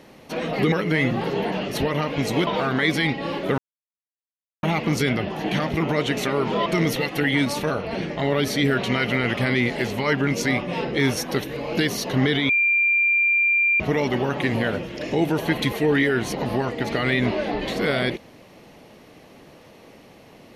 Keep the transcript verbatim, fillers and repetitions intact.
The important thing is what happens with are amazing. The what happens in them. Capital projects are them is what they're used for. And what I see here tonight in Letterkenny is vibrancy, is the, this committee put all the work in here. Over fifty-four years of work has gone in. Uh,